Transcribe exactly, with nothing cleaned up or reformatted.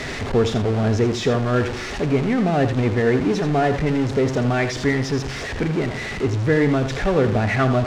Course number one is H C R merge. Again, your mileage may vary. These are my opinions based on my experiences, but again, it's very much colored by how much